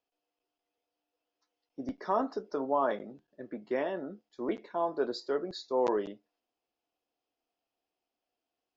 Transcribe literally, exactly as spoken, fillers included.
He decanted the wine and began to recount the disturbing story.